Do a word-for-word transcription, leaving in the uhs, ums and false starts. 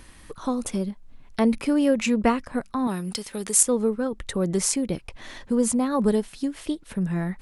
halted, and Kuyo drew back her arm to throw the silver rope toward the Sudic, who was now but a few feet from her,